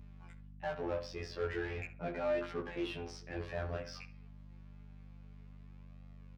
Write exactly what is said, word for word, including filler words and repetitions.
Epilepsy Surgery, a guide for patients and families.